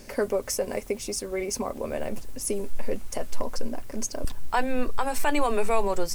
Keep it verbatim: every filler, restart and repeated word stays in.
her books, and I think she's a really smart woman. I've seen her TED Talks and that kind of stuff. I'm I'm a funny one with role models.